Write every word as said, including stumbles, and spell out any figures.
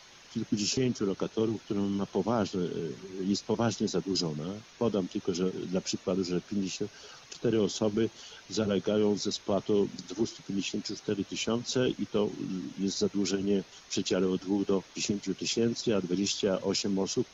kilkudziesięciu lokatorów, która ma poważne, jest poważnie zadłużona. Podam tylko, że dla przykładu, że pięćdziesiąt cztery osoby zalegają ze spłatą dwieście pięćdziesiąt cztery tysiące i to jest zadłużenie w przedziale od dwóch do dziesięciu tysięcy, a dwadzieścia osiem osób